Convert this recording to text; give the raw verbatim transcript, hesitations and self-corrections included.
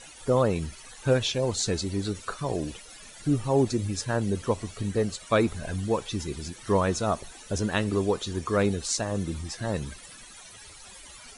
Dying, Herschel says it is of cold. Who holds in his hand the drop of condensed vapour and watches it as it dries up, as an angler watches a grain of sand in his hand?